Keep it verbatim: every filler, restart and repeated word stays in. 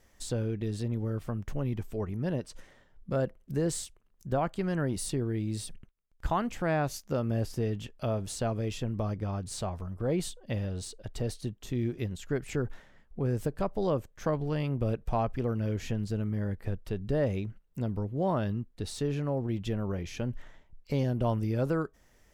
episode is anywhere from twenty to forty minutes. But this documentary series contrasts the message of salvation by God's sovereign grace, as attested to in Scripture, with a couple of troubling but popular notions in America today. Number one, decisional regeneration, and on the other,